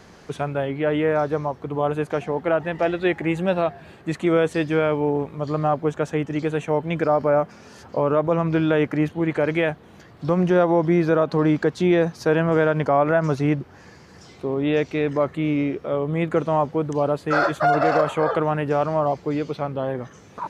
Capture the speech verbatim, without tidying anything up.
पसंद आएगी। आइए आज हम आपको दोबारा से इसका शौक कराते हैं। पहले तो एक क्रीज़ में था जिसकी वजह से जो है वो मतलब मैं आपको इसका सही तरीके से शौक नहीं करा पाया, और अब अल्हम्दुलिल्लाह ये क्रीज़ पूरी कर गया है। दुम जो है वो भी ज़रा थोड़ी कच्ची है, सरें वगैरह निकाल रहा है मज़ीद। तो ये है कि बाकी उम्मीद करता हूँ आपको दोबारा से इस मुर्गे का शौक करवाने जा रहा हूँ और आपको ये पसंद आएगा।